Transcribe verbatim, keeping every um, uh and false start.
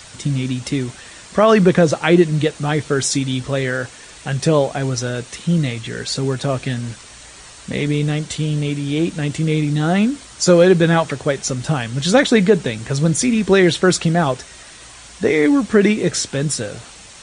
nineteen eighty-two. Probably because I didn't get my first C D player until I was a teenager. So we're talking maybe nineteen eighty-eight, nineteen eighty-nine. So it had been out for quite some time, which is actually a good thing, because when C D players first came out, they were pretty expensive.